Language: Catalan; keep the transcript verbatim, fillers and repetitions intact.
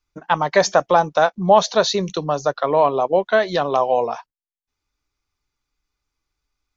amb aquesta planta mostra símptomes de calor en la boca i en la gola.